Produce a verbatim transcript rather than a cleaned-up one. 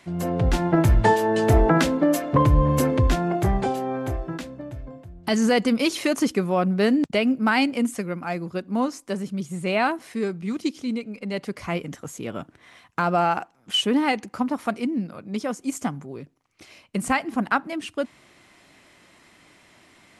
Also seitdem ich vierzig geworden bin, denkt mein Instagram-Algorithmus, dass ich mich sehr für Beauty-Kliniken in der Türkei interessiere. Aber Schönheit kommt doch von innen und nicht aus Istanbul. In Zeiten von Abnehmspritzen